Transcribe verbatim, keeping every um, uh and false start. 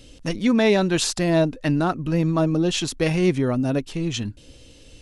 that you may understand and not blame my malicious behavior on that occasion.